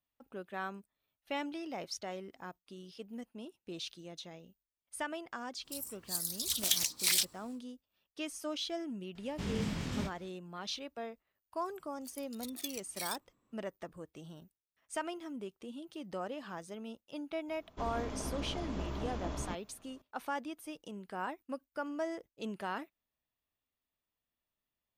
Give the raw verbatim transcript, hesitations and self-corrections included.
Programme family life style آپ کی خدمت میں پیش کیا جائے۔ سامعین، آج کے پروگرام میں میں آپ کو یہ بتاؤں گی کہ سوشل میڈیا کے ہمارے معاشرے پر کون کون سے منفی اثرات مرتب ہوتے ہیں۔ سامعین، ہم دیکھتے ہیں کہ دور حاضر میں انٹرنیٹ اور سوشل میڈیا ویب سائٹس کی افادیت سے انکار مکمل انکار